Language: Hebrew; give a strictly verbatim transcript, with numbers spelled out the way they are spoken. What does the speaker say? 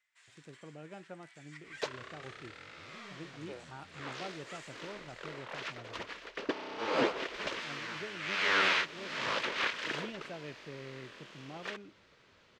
עשית את כל הבלגן שמה שאני יצר אותי. אני, הנבל יצר את הטוב והטוב יצר את הנבל. אני יצר את קפטן מרוויל